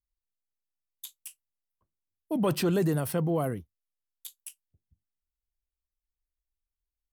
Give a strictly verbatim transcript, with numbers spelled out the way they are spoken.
Ụbọchị ole dị na Febụwarị?